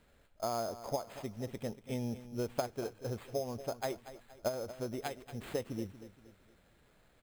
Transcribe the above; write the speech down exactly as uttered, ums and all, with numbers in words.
uh, quite significant in the fact that it has fallen for eight uh, for the eighth consecutive